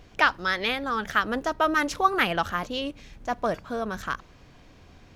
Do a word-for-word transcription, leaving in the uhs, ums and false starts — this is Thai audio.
กลับมาแน่นอนค่ะมันจะประมาณช่วงไหนเหรอคะที่จะเปิดเพิ่มอะค่ะ